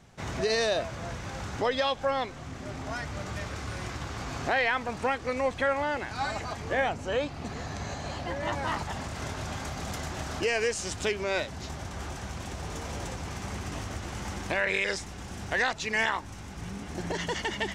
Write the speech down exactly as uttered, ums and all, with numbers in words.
Yeah. Where y'all from? Franklin, Tennessee. Hey, I'm from Franklin, North Carolina. Yeah, see? Yeah, this is too much. There he is. I got you now.